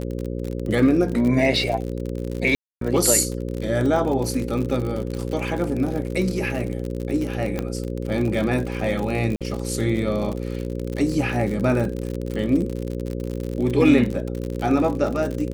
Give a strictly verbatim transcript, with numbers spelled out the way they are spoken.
جاي منك. ماشي يعني ايه دي؟ بص طيب هي اللعبة بسيطة، انت بتختار حاجة في دماغك، اي حاجة اي حاجة مثلا، فاهم؟ جماد، حيوان، شخصية، اي حاجة، بلد، فاهمني؟ وتقول لي امم ابدأ. انا ببدأ بقى اديك